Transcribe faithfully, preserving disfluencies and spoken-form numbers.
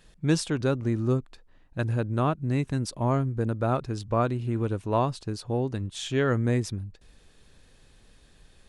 Mister Dudley looked, and had not Nathan's arm been about his body he would have lost his hold in sheer amazement.